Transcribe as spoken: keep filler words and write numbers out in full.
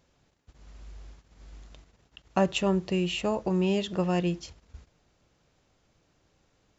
о чем ты еще умеешь говорить